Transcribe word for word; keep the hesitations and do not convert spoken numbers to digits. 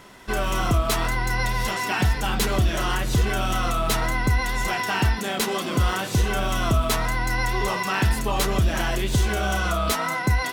Що скажуть нам люди? На що? Звертать не буду. На що? Ломать споруди. А від що?